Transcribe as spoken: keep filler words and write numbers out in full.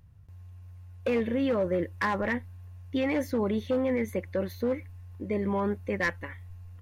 El río del Abra tiene su origen en el sector sur del monte Data.